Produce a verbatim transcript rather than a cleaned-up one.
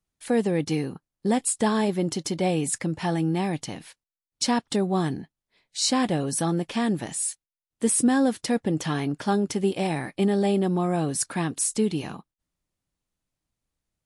further ado, let's dive into today's compelling narrative. Chapter one. Shadows on the Canvas. The smell of turpentine clung to the air in Elena Moreau's cramped studio.